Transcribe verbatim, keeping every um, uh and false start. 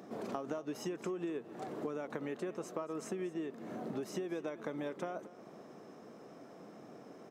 او دا دوسیې ټولې و دا کمیټې ته سپارل شوي دي. دوسیې به دا کمیټه